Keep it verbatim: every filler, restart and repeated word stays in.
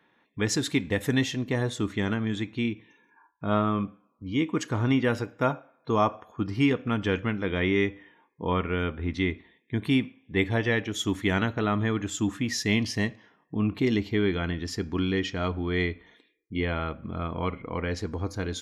ویسے اس کی ڈیفینیشن کیا ہے صوفیانہ میوزک کی، آ, یہ کچھ کہا نہیں جا سکتا، تو آپ خود ہی اپنا ججمنٹ لگائیے اور بھیجیے، کیونکہ دیکھا جائے جو صوفیانہ کلام ہے وہ جو صوفی سینٹس ہیں ان کے لکھے ہوئے گانے، جیسے بلے شاہ ہوئے یا اور اور ایسے بہت سارے